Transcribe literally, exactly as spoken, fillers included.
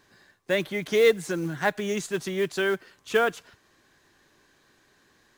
Thank you, kids, and happy Easter to you too. Church,